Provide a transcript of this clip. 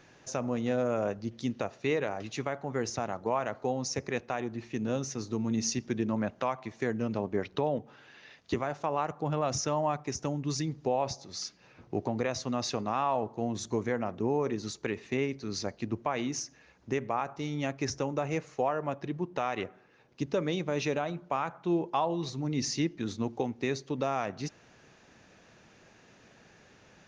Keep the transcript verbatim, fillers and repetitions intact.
Essa manhã de quinta-feira, a gente vai conversar agora com o secretário de Finanças do município de Nome Toque, Fernando Alberton, que vai falar com relação à questão dos impostos. O Congresso Nacional, com os governadores, os prefeitos aqui do país, debatem a questão da reforma tributária, que também vai gerar impacto aos municípios no contexto da